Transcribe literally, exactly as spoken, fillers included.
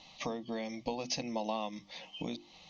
program Bulletin Malam was